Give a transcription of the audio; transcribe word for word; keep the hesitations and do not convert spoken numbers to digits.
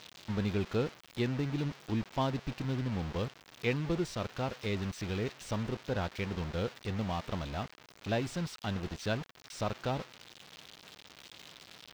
കമ്പനികൾക്ക് എന്തെങ്കിലും ഉൽപ്പാദിപ്പിക്കുന്നതിന് മുമ്പ് എൺപത് സർക്കാർ ഏജൻസികളെ സംതൃപ്തരാക്കേണ്ടതുണ്ട് എന്ന് മാത്രമല്ല, ലൈസൻസ് അനുവദിച്ചാൽ സർക്കാർ